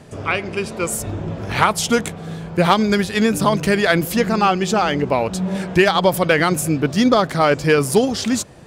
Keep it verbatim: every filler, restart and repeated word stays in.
Eigentlich das Herzstück. Wir haben nämlich in den Soundcaddy einen Vier-Kanal-Mischer eingebaut, der aber von der ganzen Bedienbarkeit her so schlicht